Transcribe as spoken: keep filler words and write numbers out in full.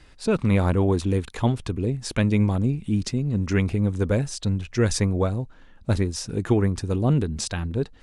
Certainly I had always lived comfortably, spending money, eating and drinking of the best, and dressing well, that is, according to the London standard.